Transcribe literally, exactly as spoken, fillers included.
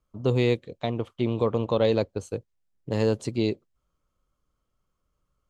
বাধ্য হয়ে kind of team গঠন করাই লাগতেছে। দেখা যাচ্ছে কি